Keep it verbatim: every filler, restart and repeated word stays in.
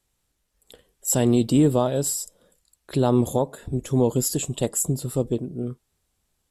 Seine Idee war es, Glam-Rock mit humoristischen Texten zu verbinden.